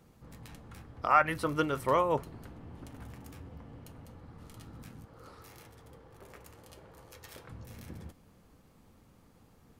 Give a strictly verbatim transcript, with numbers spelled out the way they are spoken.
I need something to throw.